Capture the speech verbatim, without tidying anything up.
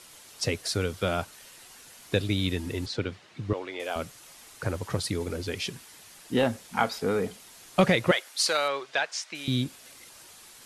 take sort of uh, the lead in, in sort of rolling it out kind of across the organization. Yeah, absolutely. Okay, great. So that's the